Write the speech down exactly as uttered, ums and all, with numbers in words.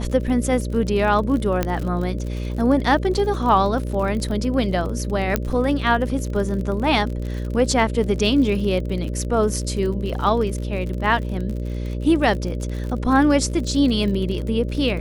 left the Princess Buddir al-Buddoor that moment and went up into the hall of four and twenty windows, where, pulling out of his bosom the lamp, which after the danger he had been exposed to be always carried about him, he rubbed it, upon which the genie immediately appeared.